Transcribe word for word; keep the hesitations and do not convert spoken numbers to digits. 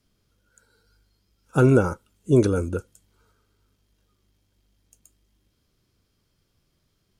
Anna, England.